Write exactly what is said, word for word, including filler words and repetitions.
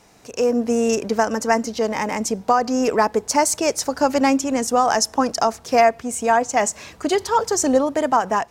in the development of antigen and antibody rapid test kits for COVID nineteen as well as point-of-care P C R tests. Could you talk to us a little bit about that?